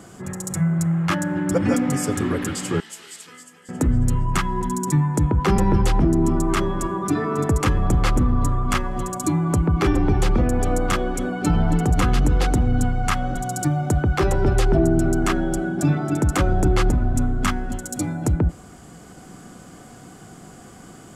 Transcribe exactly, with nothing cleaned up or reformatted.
Let, let me set the record straight.